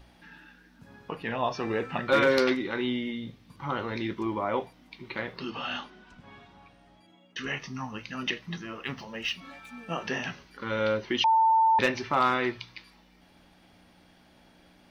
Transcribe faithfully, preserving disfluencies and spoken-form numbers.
Fucking hell, that's a weird pancake. Uh, I need, apparently I need a blue vial. Okay. Blue vial. To react normally, no inject into the inflammation. Oh damn. Uh, three sh identified.